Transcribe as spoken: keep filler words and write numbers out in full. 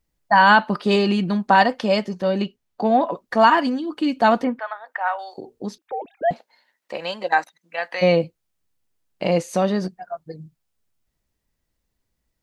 Tá, porque ele não para quieto, então ele com clarinho que ele estava tentando arrancar o os pontos, né. Tem nem graça, esse gato é é só Jesus na causa dele.